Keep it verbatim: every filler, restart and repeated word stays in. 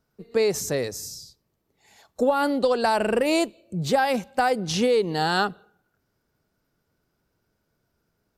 peces. Cuando la red ya está llena,